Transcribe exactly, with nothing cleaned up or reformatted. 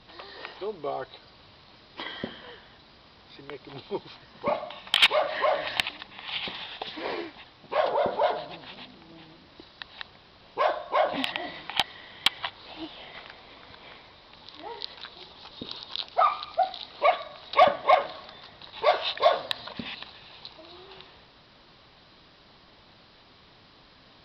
Don't bark. She make a move.